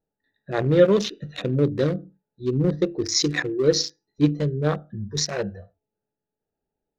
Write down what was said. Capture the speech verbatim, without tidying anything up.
Ɛmiruc At Ḥemmuda yemmut akked Si Lḥessass di tama n Busɛada.